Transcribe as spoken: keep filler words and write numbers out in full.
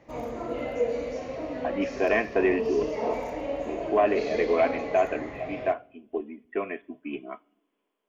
A differenza del dorso, nel quale è regolamentata l'uscita in posizione supina.